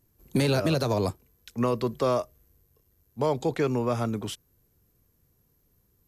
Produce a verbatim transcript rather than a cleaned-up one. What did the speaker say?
Millä, millä tavalla? No tota, mä oon kokenut vähän niinku